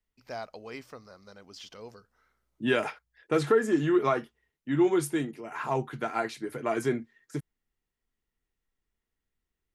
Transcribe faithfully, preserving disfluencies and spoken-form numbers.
that away from them, then it was just over. Yeah, that's crazy. You like you'd almost think like, how could that actually be affected? Like, as in,